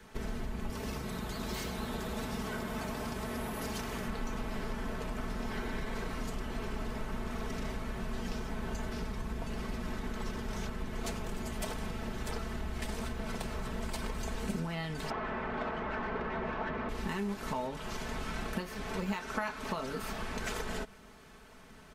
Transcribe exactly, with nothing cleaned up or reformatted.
Wind. And we're cold because we have crap clothes.